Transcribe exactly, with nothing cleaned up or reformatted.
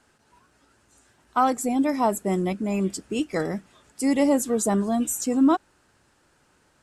Alexander has been nicknamed "Beaker" due to his resemblance to the mother.